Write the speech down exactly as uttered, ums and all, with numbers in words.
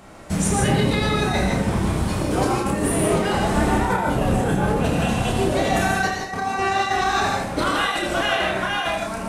What did you do with it?